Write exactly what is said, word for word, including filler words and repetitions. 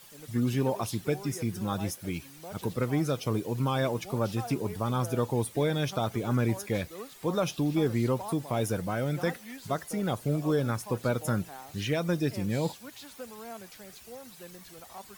Využilo asi päťtisíc mladistvých. Ako prvý začali od mája očkovať deti od dvanásť rokov Spojené štáty americké. Podľa štúdie výrobcu Pfizer-BioNTech vakcína funguje na sto percent. Žiadne deti neoch...